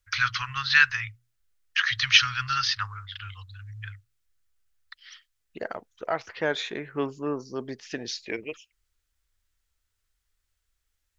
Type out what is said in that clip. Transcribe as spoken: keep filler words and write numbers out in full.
Platon'dan ziyade tüketim çılgınlığı da sinemayı öldürüyor olabilir, bilmiyorum. Ya artık her şey hızlı hızlı bitsin istiyoruz.